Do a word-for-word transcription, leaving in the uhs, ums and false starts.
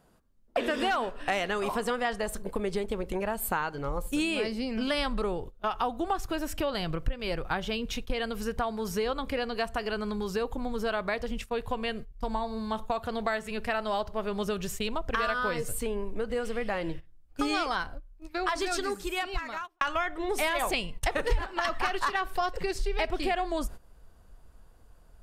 Entendeu? É, não, e fazer uma viagem dessa com comediante é muito engraçado, nossa. E imagina. Lembro, algumas coisas que eu lembro. Primeiro, a gente querendo visitar o museu, não querendo gastar grana no museu. Como o museu era aberto, a gente foi comer, tomar uma coca no barzinho que era no alto pra ver o museu de cima. Primeira ah, coisa. sim. Meu Deus, é verdade. E vamos lá. A gente não queria cima. pagar o valor do museu. É assim. É porque eu quero tirar foto que eu estive é aqui. É porque era um museu.